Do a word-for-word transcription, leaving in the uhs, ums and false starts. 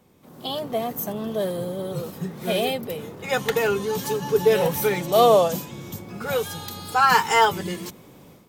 Ain't that some love? Hey, baby. You gotta put that on YouTube, put that yes, on Facebook. Lord. Crystal, five Avenue.